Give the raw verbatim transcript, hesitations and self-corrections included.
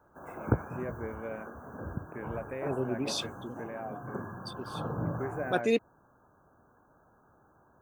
sia per, per la testa che per tutte le altre. Sì, sì. Questa... Ma ti